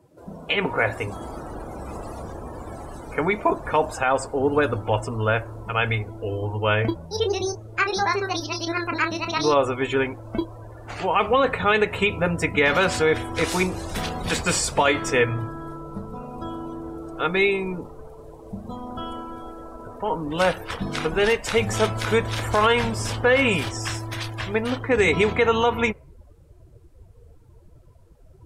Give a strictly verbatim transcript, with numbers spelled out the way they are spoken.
Animal Crossing. Can we put Cop's house all the way at the bottom left? And I mean all the way. Well, as a visualing. Well, I want to kind of keep them together, so if, if we... Just to spite him. I mean... Bottom left, but then it takes up good prime space. I mean, look at it. He'll get a lovely...